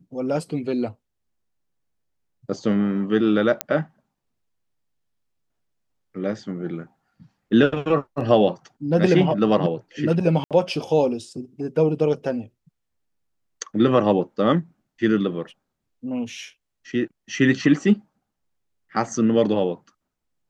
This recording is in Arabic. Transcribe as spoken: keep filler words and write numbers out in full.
ولا استون فيلا؟ استون فيلا لا. لا استون فيلا. الليفر هبط. النادي اللي ماشي ما الليفر هبط شيل. النادي اللي ما هبطش خالص الدوري الدرجه الثانيه. الليفر هبط تمام، شيل الليفر. ماشي. شيل شيل تشيلسي، حاسس انه برضه هبط.